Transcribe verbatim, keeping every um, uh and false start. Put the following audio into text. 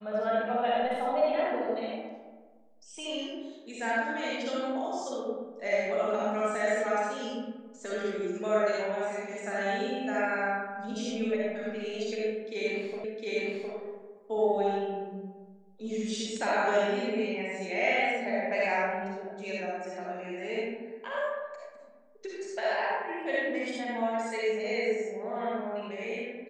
Mas o advogado é só um mediador, né? Sim, exatamente. Eu não posso é, colocar um processo e falar assim, seu juiz, embora devolva a sentença aí, dá vinte mil aí para o meu cliente que ele, que ele, foi, que ele foi injustiçado aí no I N S S, pegaram muito dinheiro da aposentadoria dele. Ah, tive que esperar, infelizmente demora seis meses, um ano, um ano e meio.